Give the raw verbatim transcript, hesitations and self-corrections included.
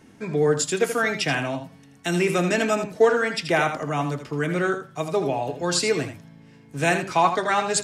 boards to the furring channel and leave a minimum quarter inch gap around the perimeter of the wall or ceiling. Then caulk around this